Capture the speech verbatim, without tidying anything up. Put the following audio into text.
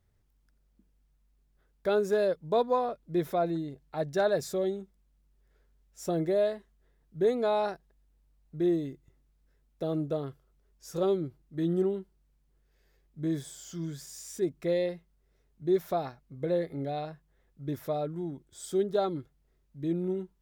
Kanzɛ bɔbɔ be fali ajálɛ sɔ́ny saŋgɛ ɓé ŋá ɓe tandam sram benyuŋ besusékɛ́ ɓé fa brɛ́ ŋgá ɓe falu sonjam ɓé nú.